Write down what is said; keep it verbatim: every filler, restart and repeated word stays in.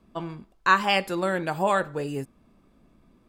um, I had to learn the hard way is